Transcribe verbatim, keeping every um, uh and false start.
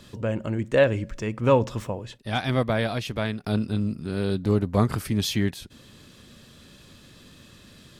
bij een annuïtaire hypotheek wel het geval is. Ja, en waarbij je als je bij een, een, een uh, door de bank gefinancierd